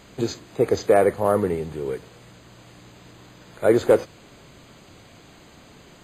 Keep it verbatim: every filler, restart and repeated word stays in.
just take a static harmony and do it. I just got